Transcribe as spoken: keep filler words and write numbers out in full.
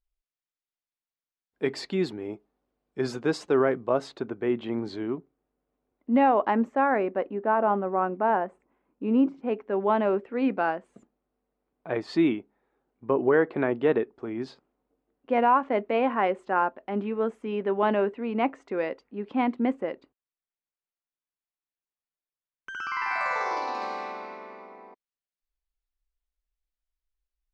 Excuse me, is this the right bus to the Beijing Zoo? No, I'm sorry, but you got on the wrong bus. You need to take the one oh three bus. I see, but where can I get it, please? Get off at Beihai Stop, and you will see the one oh three next to it. You can't miss it.